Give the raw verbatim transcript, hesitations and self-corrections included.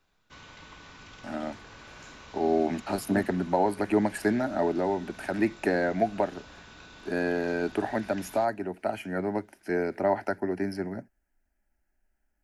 اه. ومش حاسس ان هي كانت بتبوظ لك يومك سنة، او اللي هو بتخليك آه، مجبر آه، تروح وانت مستعجل وبتاع عشان يا دوبك ت- تروح تاكل وتنزل وكده؟